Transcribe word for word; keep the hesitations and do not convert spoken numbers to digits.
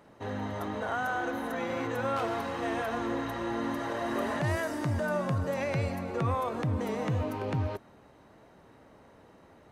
I'm not afraid of him. Volando de donde